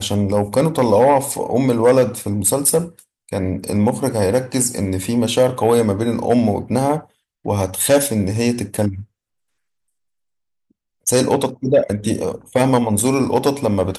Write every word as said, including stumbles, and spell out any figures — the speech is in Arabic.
عشان لو كانوا طلعوها في أم الولد في المسلسل، كان المخرج هيركز إن في مشاعر قوية ما بين الأم وابنها، وهتخاف إن هي تتكلم. زي القطط كده، أنت فاهمة منظور القطط لما